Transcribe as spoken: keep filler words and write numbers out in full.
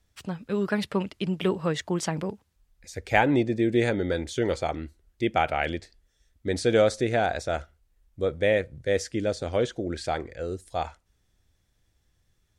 med udgangspunkt i Den Blå Højskolesangbog? Altså kernen i det, det er jo det her med, at man synger sammen. Det er bare dejligt. Men så er det også det her, altså, hvad, hvad skiller så højskolesang ad fra